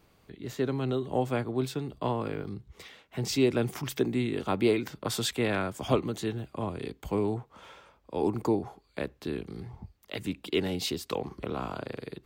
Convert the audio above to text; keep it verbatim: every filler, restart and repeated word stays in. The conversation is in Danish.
Jeg sætter mig ned over for Jacob Wilson, og øh, han siger et eller andet fuldstændig rabialt, og så skal jeg forholde mig til det og øh, prøve at undgå, at, øh, at vi ender i en shitstorm, eller øh,